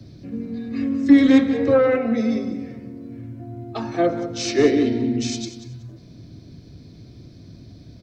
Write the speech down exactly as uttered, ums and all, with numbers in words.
Feel it burn me, I have changed.